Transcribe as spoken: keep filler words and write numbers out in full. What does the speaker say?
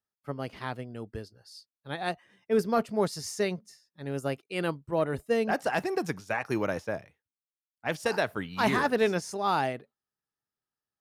from like having no business. And I, I it was much more succinct, and it was like in a broader thing. That's I think that's exactly what I say. I've said that for years. I have it in a slide.